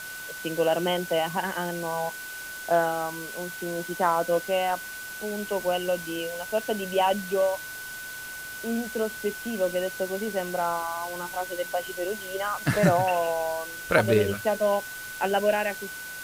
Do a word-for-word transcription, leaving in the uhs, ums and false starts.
singolarmente hanno um, un significato, che è appunto quello di una sorta di viaggio introspettivo, che detto così sembra una frase del Baci Perugina, però abbiamo iniziato a lavorare a questo